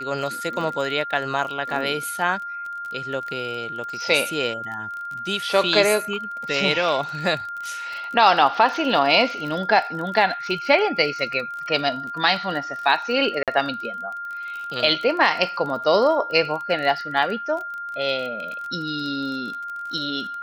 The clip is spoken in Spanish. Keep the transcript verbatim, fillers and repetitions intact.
Digo, no sé cómo podría calmar la cabeza, es lo que, lo que Sí, quisiera. yo creo, Difícil, sí. pero No, no, fácil no es y nunca, nunca, si, si alguien te dice que, que me- que mindfulness es fácil, te está mintiendo. mm, El tema es como todo, es vos generás un hábito eh, y, y